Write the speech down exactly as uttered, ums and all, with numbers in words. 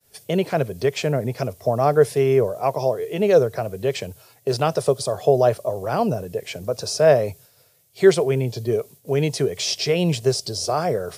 any kind of addiction or any kind of pornography or alcohol or any other kind of addiction is not to focus our whole life around that addiction, but to say, here's what we need to do. We need to exchange this desire